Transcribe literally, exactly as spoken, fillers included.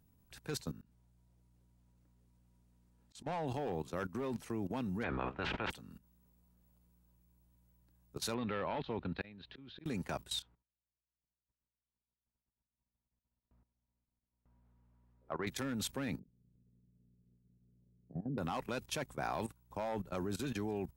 Piston. Small holes are drilled through one rim of this piston. The cylinder also contains two sealing cups. A return spring, and an outlet check valve called a residual